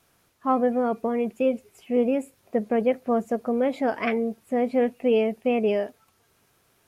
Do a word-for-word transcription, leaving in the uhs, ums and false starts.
However, upon its release, the project was a commercial and critical failure.